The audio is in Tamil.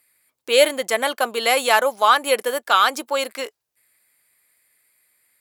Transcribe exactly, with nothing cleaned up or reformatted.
பேருந்து ஜன்னல் கம்பில யாரோ வாந்தி எடுத்தது காஞ்சி போயிருக்கு.